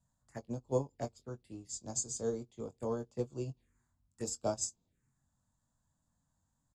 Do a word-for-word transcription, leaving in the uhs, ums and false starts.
technical expertise necessary to authoritatively discuss